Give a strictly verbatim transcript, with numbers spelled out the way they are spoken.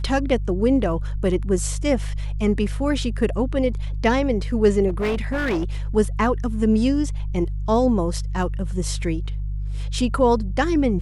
tugged at the window, but it was stiff, and before she could open it, Diamond, who was in a great hurry, was out of the mews and almost out of the street. She called, "Diamond,